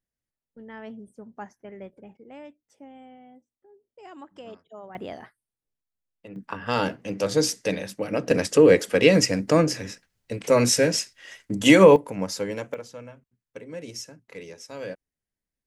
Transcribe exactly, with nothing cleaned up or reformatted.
Una vez hice un pastel de tres leches. Digamos que he hecho variedad. En- Ajá, entonces tenés, bueno, tenés tu experiencia, entonces. Entonces, yo, como soy una persona primeriza, quería saber.